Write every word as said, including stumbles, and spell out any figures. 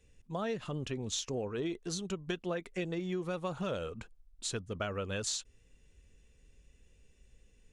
"My hunting story isn't a bit like any you've ever heard," said the Baroness.